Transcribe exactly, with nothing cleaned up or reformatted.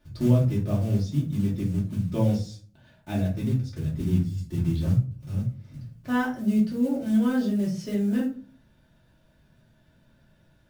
Toi, tes parents aussi, ils mettaient beaucoup de danse à la télé, parce que la télé existait déjà. Hein? Pas du tout. Moi, je ne sais même